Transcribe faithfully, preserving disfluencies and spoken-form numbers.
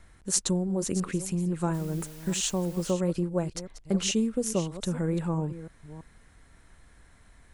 The storm was increasing in violence, her shawl was already wet, and she resolved to hurry home.